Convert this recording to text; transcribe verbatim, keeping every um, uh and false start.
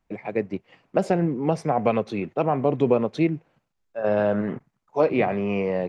الحاجات دي. مثلا مصنع بناطيل، طبعا برضو بناطيل آم، كوي- يعني